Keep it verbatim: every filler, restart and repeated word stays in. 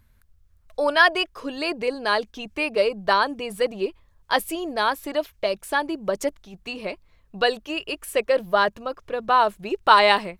ਉਨ੍ਹਾਂ ਦੇ ਖੁੱਲ੍ਹੇ ਦਿਲ ਨਾਲ ਕੀਤੇ ਗਏ ਦਾਨ ਦੇ ਜ਼ਰੀਏ, ਅਸੀਂ ਨਾ ਸਿਰਫ਼ ਟੈਕਸਾਂ ਦੀ ਬੱਚਤ ਕੀਤੀ ਹੈ ਬਲਕਿ ਇੱਕ ਸਕਰਵਾਤਮਕ ਪ੍ਰਭਾਵ ਵੀ ਪਾਇਆ ਹੈ!